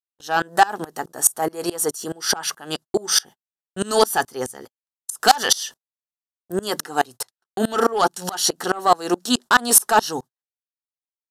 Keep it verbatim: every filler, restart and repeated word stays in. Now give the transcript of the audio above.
Жандармы тогда стали резать ему шашками уши, нос отрезали. Скажешь? Нет, говорит, умру от вашей кровавой руки, а не скажу.